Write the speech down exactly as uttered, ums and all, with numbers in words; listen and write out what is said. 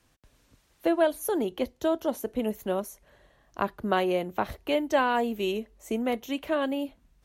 Fe welson ni guto dros y penwythnos, ac mae e'n fachgen da i fi sy'n medru canu.